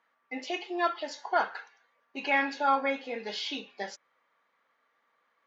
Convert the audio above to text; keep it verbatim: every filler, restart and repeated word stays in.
and taking up his crook, began to awaken the sheep that